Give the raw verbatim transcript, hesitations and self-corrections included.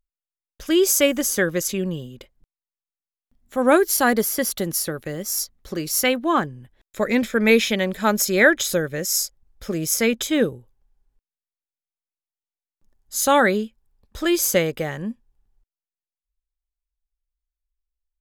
Please say the service you need. For roadside assistance service, please say one. For information and concierge service, please say two. Sorry, please say again.